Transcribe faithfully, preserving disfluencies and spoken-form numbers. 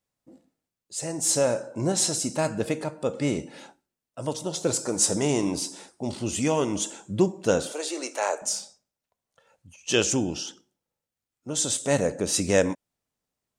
sense necessitat de fer cap paper amb els nostres cansaments, confusions, dubtes, fragilitats. Jesús no s'espera que siguem